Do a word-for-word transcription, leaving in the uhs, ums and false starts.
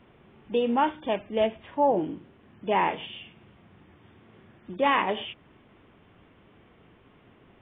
They must have left home, dash, dash,